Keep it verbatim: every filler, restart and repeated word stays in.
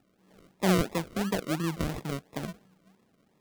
And the feedback really does matter.